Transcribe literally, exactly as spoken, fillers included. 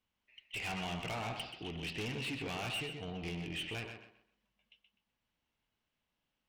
Ik ha mei him praat oer de besteande situaasje oangeande ús flat.